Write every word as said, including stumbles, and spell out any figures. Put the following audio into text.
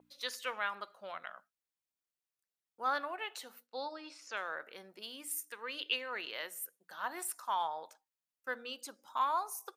just around the corner. Well, in order to fully serve in these three areas, God has called for me to pause the